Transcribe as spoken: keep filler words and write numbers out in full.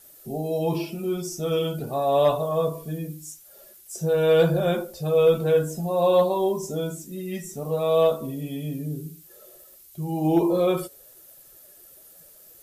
O Schlüssel Davids, Zepter des Hauses Israel, du öffnest